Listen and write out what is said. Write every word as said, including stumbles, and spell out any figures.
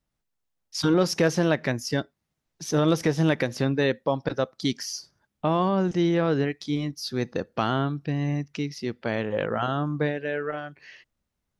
Son los que hacen la canción, son los que hacen la canción de Pump It Up Kicks. All the other kids with the pump it kicks, you better run, better run.